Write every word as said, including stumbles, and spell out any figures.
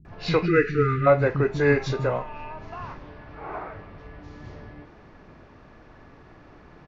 Surtout avec le mat à côté, et cetera.